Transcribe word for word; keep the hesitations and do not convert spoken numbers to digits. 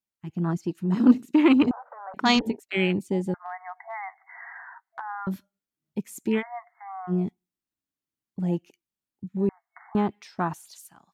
I can only speak from my own experience, clients' experiences of of experiencing, like, we can't trust self.